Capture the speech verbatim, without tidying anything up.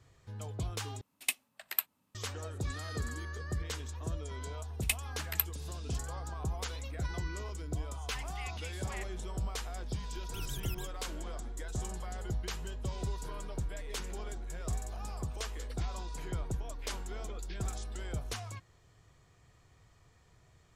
No under skirt, not a nigga penis under there. Got you from the start, my heart ain't got no love in there. They always on my I G just to see what I wear. Got somebody big bent over from the back and pull it hell. Fuck it, I don't care. Fuck, I'm better than I spare.